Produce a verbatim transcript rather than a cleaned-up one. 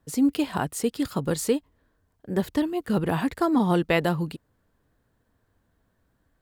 سم کے حادثے کی خبر سے دفتر میں گھبراہٹ کا ماحول پیدا ہو گیا۔